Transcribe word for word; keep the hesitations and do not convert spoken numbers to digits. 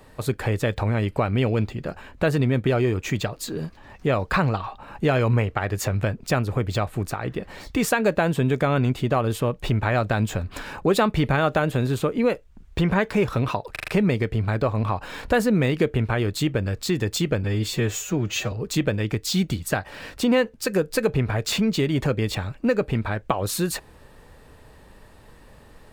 是可以在同样一罐没有问题的，但是里面不要又有去角质，要有抗老，要有美白的成分，这样子会比较复杂一点。第三个单纯，就刚刚您提到的说品牌要单纯，我想品牌要单纯是说，因为品牌可以很好，可以每个品牌都很好，但是每一个品牌有基本的自己的基本的一些诉求，基本的一个基底在。今天这个这个品牌清洁力特别强，那个品牌保湿